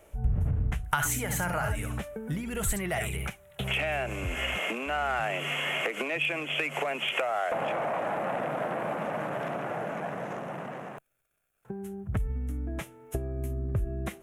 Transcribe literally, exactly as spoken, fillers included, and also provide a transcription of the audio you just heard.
Así es a Radio. Libros en el aire. ten, nueve, ignition sequence start.